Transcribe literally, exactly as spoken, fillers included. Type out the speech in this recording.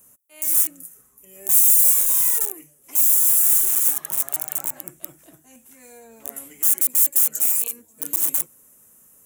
Thank you. Happy birthday, Jane.